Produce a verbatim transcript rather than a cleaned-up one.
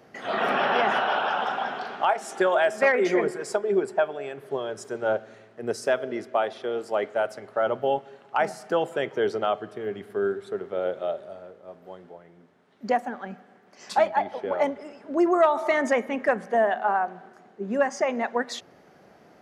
Yeah. I still, as somebody who was, as somebody who was heavily influenced in the in the seventies by shows like That's Incredible, I still think there's an opportunity for sort of a, a, a boing boing. Definitely. T V I, I, show. And we were all fans, I think, of the, um, the U S A Network's